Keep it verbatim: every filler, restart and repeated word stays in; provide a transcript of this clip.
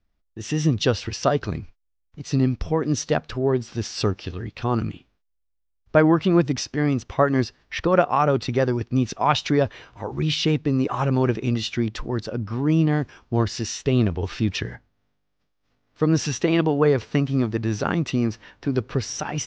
This isn't just recycling. It's an important step towards the circular economy. By working with experienced partners, Škoda Auto together with Neats Austria are reshaping the automotive industry towards a greener, more sustainable future. From the sustainable way of thinking of the design teams to the precise